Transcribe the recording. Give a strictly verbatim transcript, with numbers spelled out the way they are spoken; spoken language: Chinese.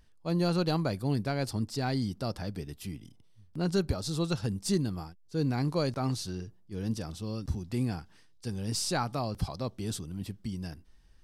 换句话说两百公里大概从嘉义到台北的距离，那这表示说这很近了嘛，所以难怪当时有人讲说普丁啊整个人吓到跑到别墅那边去避难。